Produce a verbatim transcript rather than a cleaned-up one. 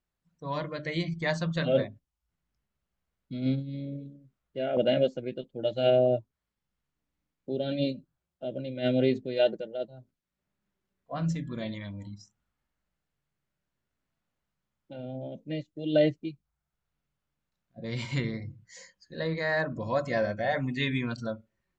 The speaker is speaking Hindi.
तो और बताइए क्या सब चल रहा और है। हम्म, क्या बताएं, बस अभी तो थोड़ा सा पुरानी अपनी मेमोरीज को याद कर रहा था। कौन सी पुरानी मेमोरीज? अ, अपने स्कूल लाइफ की। अरे स्कूल लाइफ का यार बहुत याद आता है मुझे भी मतलब।